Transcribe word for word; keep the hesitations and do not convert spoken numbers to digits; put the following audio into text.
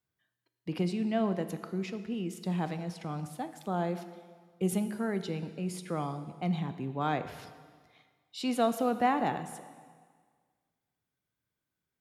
Because you know that's a crucial piece to having a strong sex life is encouraging a strong and happy wife. She's also a badass